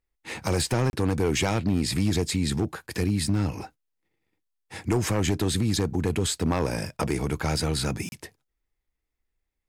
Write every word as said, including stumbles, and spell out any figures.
Ale stále to nebyl žádný zvířecí zvuk, který znal. Doufal, že to zvíře bude dost malé, aby ho dokázal zabít.